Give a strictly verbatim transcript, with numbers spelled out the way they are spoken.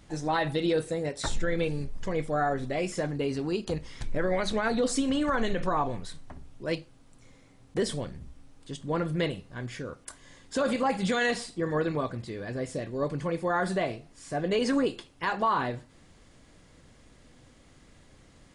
this live video thing that's streaming twenty-four hours a day, seven days a week, and every once in a while you'll see me run into problems. Like this one. Just one of many, I'm sure. So if you'd like to join us, you're more than welcome to. As I said, we're open twenty-four hours a day, seven days a week, at Live.